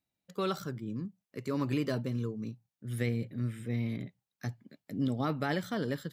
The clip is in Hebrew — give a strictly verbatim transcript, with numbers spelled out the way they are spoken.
את כל החגים, את יום הגלידה הבינלאומי, ונורא בא לך ללכת